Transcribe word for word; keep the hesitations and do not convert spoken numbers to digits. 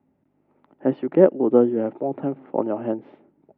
As you get older, you have more time on your hands.